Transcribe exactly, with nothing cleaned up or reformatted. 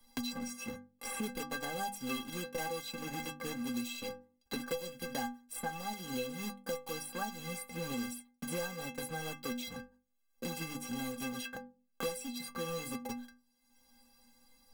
Все преподаватели ей пророчили великое будущее. Только вот беда, сама Лилия ни к какой славе не стремилась. Диана это знала точно. Удивительная девушка. Классическую музыку